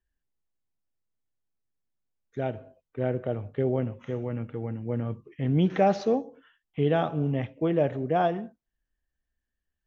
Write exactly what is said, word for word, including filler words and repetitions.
Claro, claro, claro, qué bueno, qué bueno, qué bueno. Bueno, en mi caso era una escuela rural